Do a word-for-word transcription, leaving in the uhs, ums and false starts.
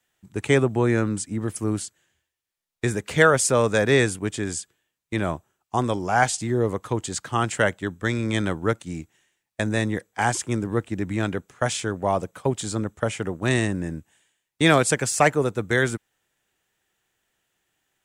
the Caleb Williams, Eberflus is the carousel that is, which is, you know, on the last year of a coach's contract, you're bringing in a rookie, and then you're asking the rookie to be under pressure while the coach is under pressure to win. And, you know, it's like a cycle that the Bears